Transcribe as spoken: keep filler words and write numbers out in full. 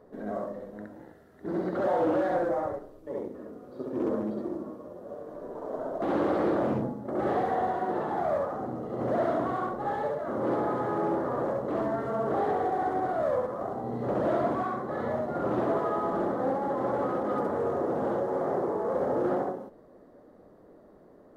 You know, this is called Ladder by a Snake. So feel on YouTube.